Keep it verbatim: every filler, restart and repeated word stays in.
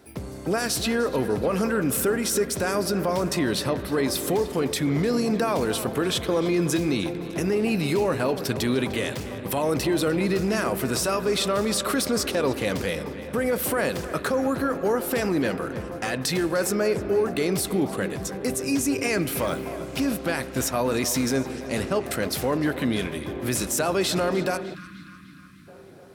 Last year, over one hundred thirty-six thousand volunteers helped raise four point two million dollars for British Columbians in need, and they need your help to do it again. Volunteers are needed now for the Salvation Army's Christmas Kettle campaign. Bring a friend, a coworker, or a family member. Add to your resume or gain school credits. It's easy and fun. Give back this holiday season and help transform your community. Visit salvation army dot com.